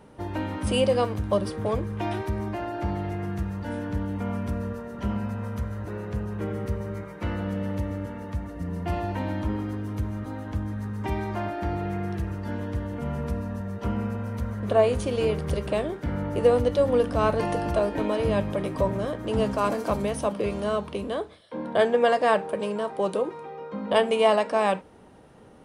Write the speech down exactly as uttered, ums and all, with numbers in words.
சீரகம் ஒரு spoon, dry chilli எடுத்திருக்கேன். இதை வந்துட்டு உங்களுக்கு காரத்துக்கு தகுந்த மாதிரி ஆட் பண்ணிக்கோங்க. நீங்கள் காரம் கம்மியாக சாப்பிடுவீங்க அப்படின்னா ரெண்டு மிளகாய் ஆட் பண்ணிங்கன்னா போதும். ரெண்டு ஏலக்காய் ஆட்